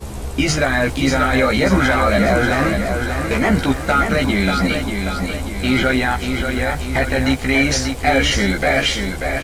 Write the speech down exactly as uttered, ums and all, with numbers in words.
Izrael királya Jeruzsálem ellen, de nem tudták legyőzni. Ézsaiás hetedik rész első vers.